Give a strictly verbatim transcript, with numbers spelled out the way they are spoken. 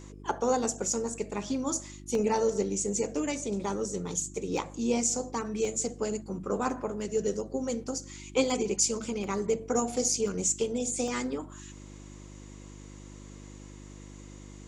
a todas las personas que trajimos sin grados de licenciatura y sin grados de maestría. Y eso también se puede comprobar por medio de documentos en la Dirección General de Profesiones, que en ese año